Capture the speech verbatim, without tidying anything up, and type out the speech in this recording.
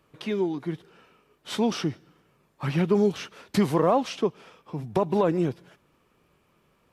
кинул и говорит, слушай, а я думал, ты врал, что бабла нет.